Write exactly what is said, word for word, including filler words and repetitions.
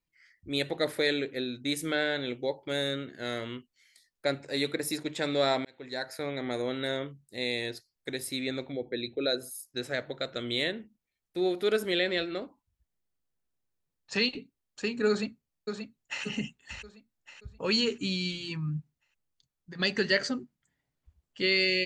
Mi época fue el, el Discman, el Walkman. am, cant- yo crecí escuchando a Michael Jackson, a Madonna. eh, es- crecí viendo como películas de esa época también. Tú, tú eres millennial, ¿no? Sí, sí, creo que sí, creo que sí. Oye, y de Michael Jackson,